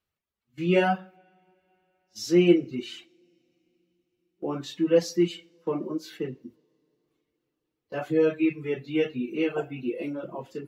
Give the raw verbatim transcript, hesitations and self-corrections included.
Wir sehen dich und du lässt dich von uns finden. Dafür geben wir dir die Ehre wie die Engel auf dem